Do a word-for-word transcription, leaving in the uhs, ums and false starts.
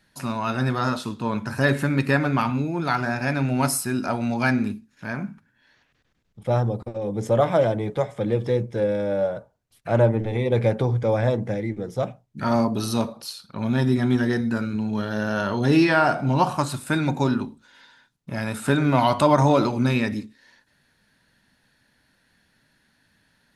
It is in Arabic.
اصلا اغاني بقى سلطان، تخيل فيلم كامل معمول على اغاني ممثل او مغني، فاهم؟ فاهمك اه. بصراحة يعني تحفة اللي هي بتاعت آه، أنا من غيرك أتوه توهان تقريبا، صح؟ اه بالظبط، الاغنيه دي جميله جدا و... وهي ملخص الفيلم كله، يعني الفيلم يعتبر هو الاغنيه دي.